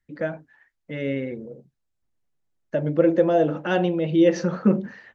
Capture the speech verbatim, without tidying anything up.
eh, también por el tema de los animes y eso,